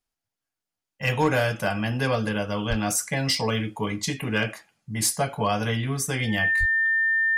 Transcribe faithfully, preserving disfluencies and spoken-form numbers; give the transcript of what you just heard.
Hegora eta mendebaldera dauden azken solairuko itxiturak, bistako adreiluz eginak.